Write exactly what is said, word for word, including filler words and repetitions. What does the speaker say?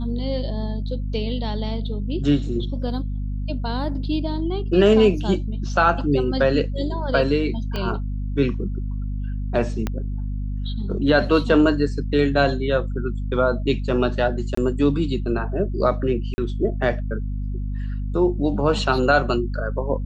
हमने अ, जो तेल डाला है जो भी, जी जी। उसको गर्म करने के बाद घी डालना है कि नहीं नहीं, साथ घी साथ में? साथ एक में ही, चम्मच पहले घी डाला और एक पहले, चम्मच तेल हाँ डाला। बिल्कुल बिल्कुल ऐसे ही करना है। तो या अच्छा दो अच्छा। चम्मच जैसे तेल डाल लिया, फिर उसके बाद एक चम्मच या आधी चम्मच जो भी जितना है वो आपने घी उसमें ऐड कर दीजिए। तो वो बहुत अच्छा शानदार बनता है, बहुत